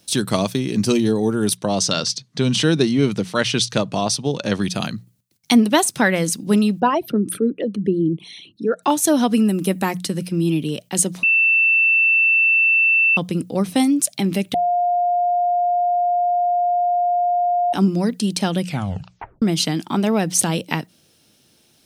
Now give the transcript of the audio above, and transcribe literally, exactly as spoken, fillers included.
your coffee until your order is processed to ensure that you have the freshest cup possible every time. And the best part is, when you buy from Fruit of the Bean, you're also helping them give back to the community as a helping orphans and victims a more detailed account information on their website at